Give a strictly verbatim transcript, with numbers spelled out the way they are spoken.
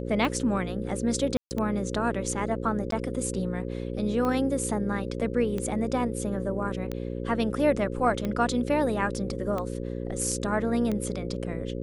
The next morning, as Mister Dinsmore and his daughter sat upon the deck of the steamer, enjoying the sunlight, the breeze, and the dancing of the water, having cleared their port and gotten fairly out into the Gulf, a startling incident occurred.